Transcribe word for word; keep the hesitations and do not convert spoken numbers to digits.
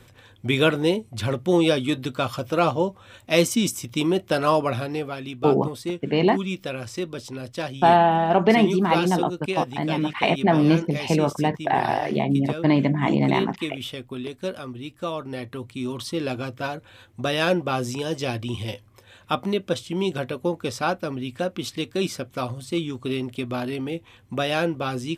बिगड़ने, झड़पों या युद्ध का खतरा हो, ऐसी स्थिति में तनाव बढ़ाने वाली बातों से पूरी तरह से बचना चाहिए। فربنا يديم علينا الأصدقاء نعمة في حياتنا والناس الحلوة كلها تبقى يعني ربنا يديمها علينا نعمة के विषय को लेकर अमेरिका और नेटो की ओर से लगातार बयानबाजियां जारी हैं। अपने पश्चिमी घटकों के साथ अमेरिका पिछले कई सप्ताहों से यूक्रेन के बारे में बयानबाजी